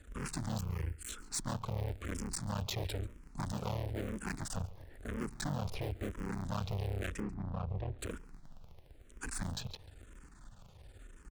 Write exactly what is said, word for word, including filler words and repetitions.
If the one sparkle presents my tutor, will be all wearing Agatha, and with two or three people invited in that evening by the doctor. I fainted.